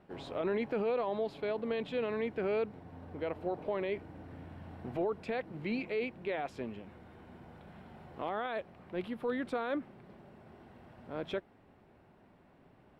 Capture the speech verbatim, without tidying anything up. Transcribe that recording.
Underneath the hood, I almost failed to mention, underneath the hood, we've got a four point eight Vortec V eight gas engine. All right, thank you for your time. Uh, check.